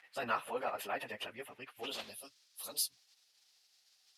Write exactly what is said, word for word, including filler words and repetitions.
Sein Nachfolger als Leiter der Klavierfabrik wurde sein Neffe Franz